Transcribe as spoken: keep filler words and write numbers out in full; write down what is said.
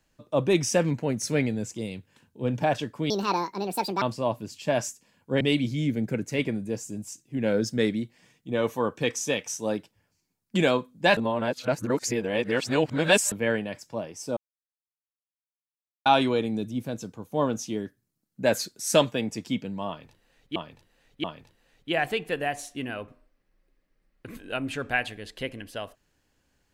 a big seven-point swing in this game when Patrick Queen had a, an interception bounced off his chest. Right? Maybe he even could have taken the distance. Who knows? Maybe, you know, for a pick six. Like, you know, that's the rooks either, right? There's no miss the very next play. So evaluating the defensive performance here, that's something to keep in mind. Mind, mind. Yeah, I think that that's, you know, I'm sure Patrick is kicking himself.